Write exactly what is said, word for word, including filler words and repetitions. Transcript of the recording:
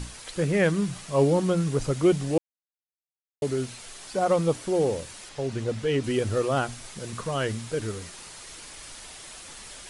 To him, a woman with a good shoulders sat on the floor, holding a baby in her lap and crying bitterly.